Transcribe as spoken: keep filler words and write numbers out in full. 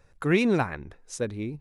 "Greenland," said he.